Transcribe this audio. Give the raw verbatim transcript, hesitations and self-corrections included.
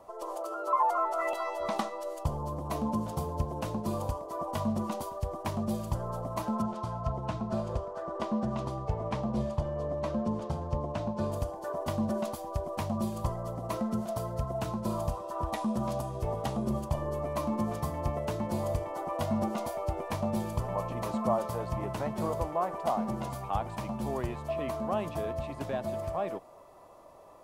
As the adventure of a lifetime as Park's victorious chief ranger she's about to trade